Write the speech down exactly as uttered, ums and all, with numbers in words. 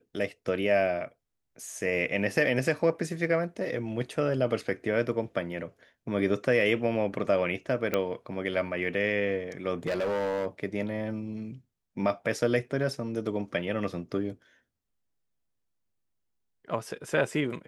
la historia se, en ese, en ese juego específicamente es mucho de la perspectiva de tu compañero. Como que tú estás ahí como protagonista, pero como que las mayores, los diálogos que tienen más peso en la historia son de tu compañero, no son tuyos. O se- o sea, sí,